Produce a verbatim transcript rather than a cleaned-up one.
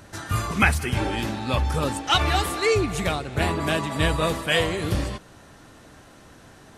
Master, you in luck, cause up your sleeves you got a brand of magic never fails.